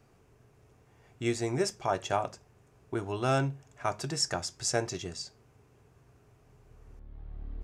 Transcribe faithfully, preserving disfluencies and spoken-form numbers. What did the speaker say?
Using this pie chart, we will learn how to discuss percentages.